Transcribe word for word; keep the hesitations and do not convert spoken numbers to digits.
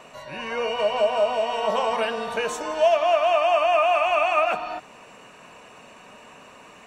Fiorente suo